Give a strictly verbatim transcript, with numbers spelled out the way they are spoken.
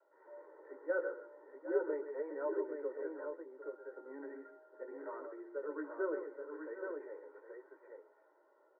Together, we'll maintain healthy ecosystems, communities, and economies that are resilient in the face of change.